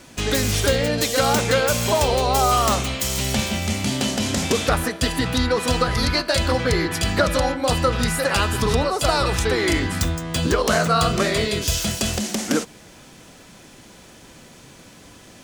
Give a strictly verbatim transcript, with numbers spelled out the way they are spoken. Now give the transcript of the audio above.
bin ständiger Refrain. Und dass sind nicht die Dinos oder irgendein Komet ganz oben auf der Liste eins, was darauf steht. Ja, leider ein Mensch.